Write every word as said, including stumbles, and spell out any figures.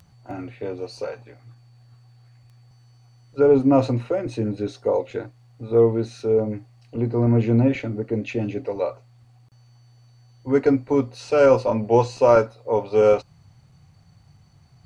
And here's a side view. There is nothing fancy in this sculpture, though with um, little imagination we can change it a lot. We can put sails on both sides of the